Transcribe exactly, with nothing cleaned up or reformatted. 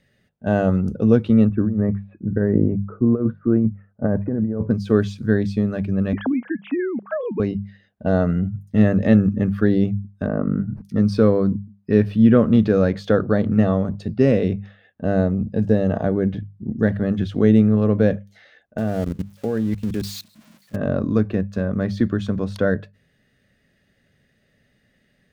Um, looking into Remix very closely. Uh, it's gonna be open source very soon, like in the next week or two, probably, um, and and and free. Um, and so if you don't need to like start right now today, um, then I would recommend just waiting a little bit, um, or you can just uh, look at uh, my super simple start